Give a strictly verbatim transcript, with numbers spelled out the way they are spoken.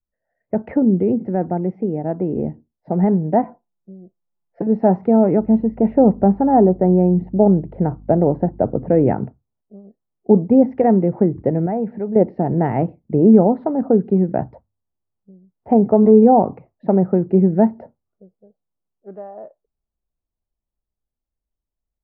jag kunde ju inte verbalisera det som hände. Mm. Så du sa, ska jag, jag kanske ska köpa en sån här liten James Bond-knappen då och sätta på tröjan. Mm. Och det skrämde skiten ur mig, för då blev det så här, nej, det är jag som är sjuk i huvudet. Mm. Tänk om det är jag som är sjuk i huvudet. Precis. Och det,